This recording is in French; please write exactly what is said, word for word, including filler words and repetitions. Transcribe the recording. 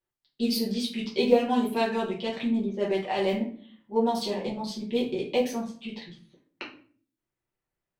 Il se dispute également les faveurs de Catherine Elizabeth Allen, romancière émancipée et ex-institutrice.